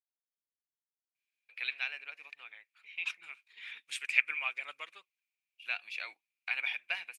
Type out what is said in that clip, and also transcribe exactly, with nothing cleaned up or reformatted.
اتكلمنا عليها دلوقتي بطني وجعاني. مش بتحب المعجنات برضو؟ لا مش قوي. انا بحبها بس